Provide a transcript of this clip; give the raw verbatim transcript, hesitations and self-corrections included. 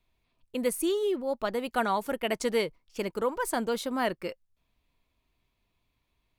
இந்த சிஇஓ பதவிக்கான ஆஃபர் கிடைச்சது எனக்கு ரொம்ப சந்தோஷமா இருக்கு.